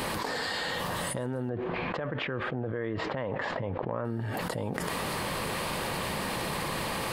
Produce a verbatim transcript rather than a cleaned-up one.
And then the temperature from the various tanks, tank one, tank